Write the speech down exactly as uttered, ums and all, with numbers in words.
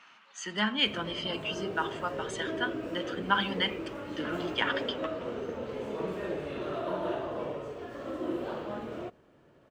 Ce dernier est en effet accusé parfois par certains d'être une marionnette de l'oligarque.